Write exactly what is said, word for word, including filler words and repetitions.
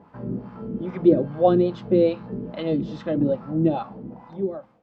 You could be at one H P, and it's just going to be like, no, you are